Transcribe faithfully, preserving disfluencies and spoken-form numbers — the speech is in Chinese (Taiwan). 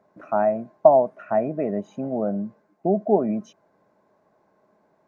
台报台北的新闻多过于